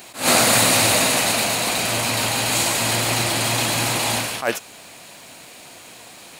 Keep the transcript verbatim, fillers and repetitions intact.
Halt.